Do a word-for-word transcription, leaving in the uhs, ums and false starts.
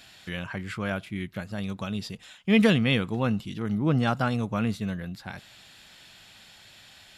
人，还是说要去转向一个管理型？因为这里面有个问题，就是如果你要当一个管理型的人才，